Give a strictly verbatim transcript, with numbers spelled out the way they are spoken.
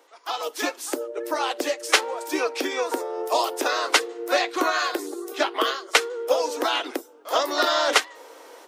Hollow tips, the projects, still kills, hard times, bad crimes, got mines, hoes riding, I'm lying.